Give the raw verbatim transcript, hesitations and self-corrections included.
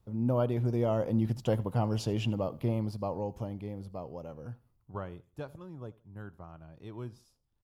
have no idea who they are, and you could strike up a conversation about games, about role-playing games, about whatever. Right. Definitely like Nerdvana. It was